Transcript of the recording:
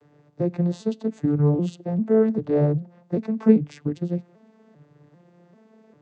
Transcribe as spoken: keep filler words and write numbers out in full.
They can assist at funerals and bury the dead. They can preach, which is a